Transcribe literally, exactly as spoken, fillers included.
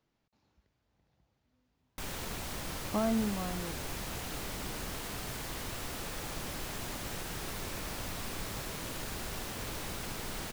Понимаю.